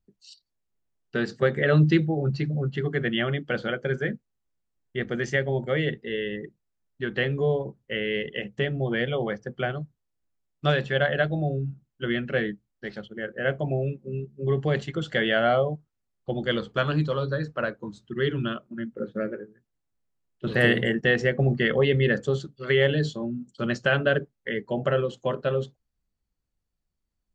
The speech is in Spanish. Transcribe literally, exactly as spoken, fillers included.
Entonces fue que era un tipo, un chico, un chico que tenía una impresora tres D y después decía como que, oye, eh, yo tengo eh, este modelo o este plano. No, de hecho era, era como un, lo vi en Reddit de casualidad, era como un, un- un grupo de chicos que había dado como que los planos y todos los detalles para construir una, una impresora tres D. Entonces él, Ok. él te decía como que, oye, mira, estos rieles son, son estándar, eh, cómpralos, córtalos